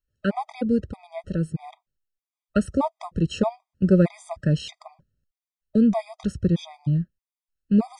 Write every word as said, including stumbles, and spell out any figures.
Она требует поменять размер. А склад то при чем, говори с заказчиком. Он дает распоряжение. Мы